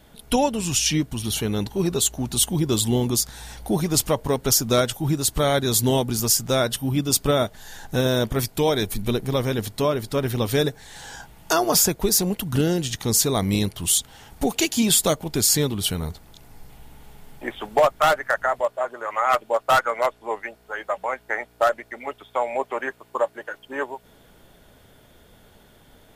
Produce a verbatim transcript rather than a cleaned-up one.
Todos os tipos, Luiz Fernando, corridas curtas, corridas longas, corridas para a própria cidade, corridas para áreas nobres da cidade, corridas para uh, para Vitória, Vila Velha Vitória, Vitória Vila Velha. Há uma sequência muito grande de cancelamentos. Por que que isso está acontecendo, Luiz Fernando? Isso. Boa tarde, Cacá, boa tarde, Leonardo, boa tarde aos nossos ouvintes aí da Band, que a gente sabe que muitos são motoristas por aplicativo.